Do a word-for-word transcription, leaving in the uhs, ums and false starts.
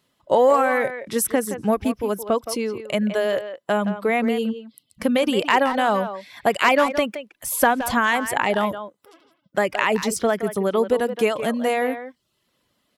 or just because more people was spoke to in the um, Grammy committee. I don't know. Like, I don't think sometimes I don't, like, I just feel like it's a little bit of guilt in there.